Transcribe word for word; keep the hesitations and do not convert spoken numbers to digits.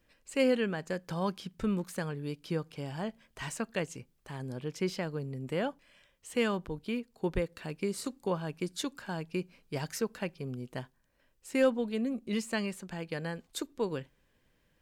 새해를 맞아 더 깊은 묵상을 위해 기억해야 할 다섯 가지 단어를 제시하고 있는데요. 세어보기, 고백하기, 숙고하기, 축하하기, 약속하기입니다. 세어보기는 일상에서 발견한 축복을